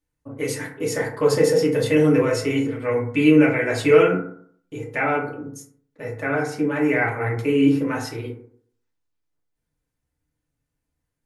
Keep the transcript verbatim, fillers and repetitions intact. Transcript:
Esas, esas cosas, esas situaciones donde vos decís, rompí una relación y estaba, estaba así mal y arranqué y dije más, sí.